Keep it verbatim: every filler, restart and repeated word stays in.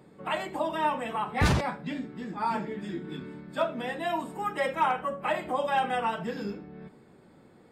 Tight हो गया मेरा। क्या क्या? दिल दिल हाँ दिल दिल दिल। जब मैंने उसको देखा तो टाइट हो गया मेरा दिल।